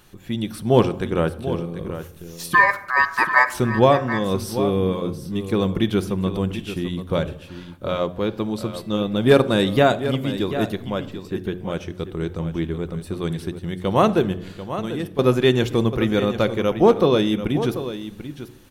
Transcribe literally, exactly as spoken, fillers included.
Феникс может играть, может играть. Сен-Дуан с, с Микелом Бриджесом на Дончиче и Карри. Поэтому, собственно, наверное, я не видел этих матчей, все пять матчей, которые там были в этом сезоне с этими командами. Но есть подозрение, что оно примерно так и работало, и Бриджес